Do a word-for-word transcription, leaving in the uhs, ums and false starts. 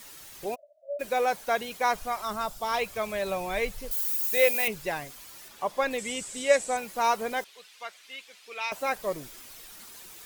कोन गलत तरीका से अहाँ पाई कमेलहुँ अछि से नहीं जानि अपन वित्तीय संसाधनक उत्पत्तिक खुलासा करू।